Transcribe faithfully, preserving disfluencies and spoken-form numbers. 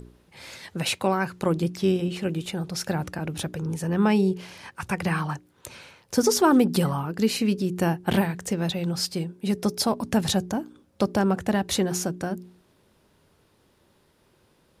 Ve školách pro děti, jejich rodiče na to zkrátka dobře peníze nemají a tak dále. Co to s vámi dělá, když vidíte reakci veřejnosti, že to, co otevřete, to téma, které přinesete,